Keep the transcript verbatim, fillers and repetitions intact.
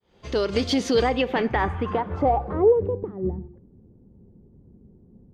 quattordici su Radio Fantastica c'è Alla che palla.